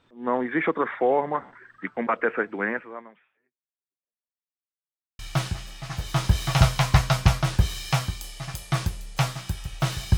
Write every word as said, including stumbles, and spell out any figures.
Não existe outra forma de combater essas doenças a não ser...